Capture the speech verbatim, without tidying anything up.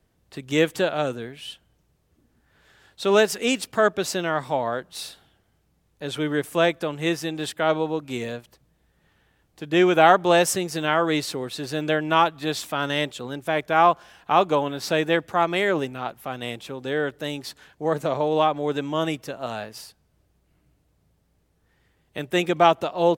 to give to others. So let's each purpose in our hearts, as we reflect on His indescribable gift, to do with our blessings and our resources, and they're not just financial. In fact, I'll I'll go on and say they're primarily not financial. There are things worth a whole lot more than money to us. And think about the ultimate